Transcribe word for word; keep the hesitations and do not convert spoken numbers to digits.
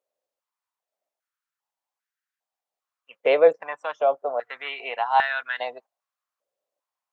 table tennis का शौक तो मुझे भी रहा है और मैंने